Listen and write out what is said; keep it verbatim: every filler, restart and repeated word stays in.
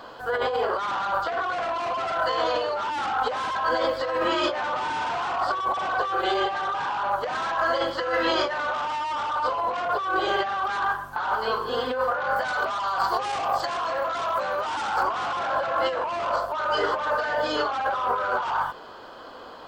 Господи, Господи,